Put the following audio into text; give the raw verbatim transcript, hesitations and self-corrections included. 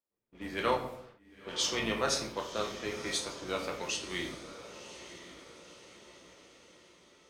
Lideró el sueño más importante que esta ciudad ha construido.